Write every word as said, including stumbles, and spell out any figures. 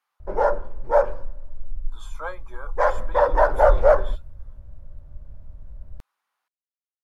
The stranger was speaking of things.